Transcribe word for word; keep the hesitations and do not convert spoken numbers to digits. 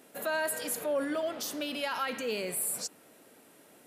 First is for Launch Media Ideas.